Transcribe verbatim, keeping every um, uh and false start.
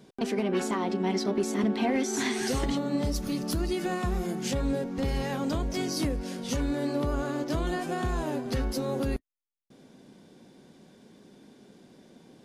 If you're gonna be sad, you might as well be sad in Paris. Dans mon esprit tout divin, je me perds dans tes yeux, je me noie dans la vague de ton regard.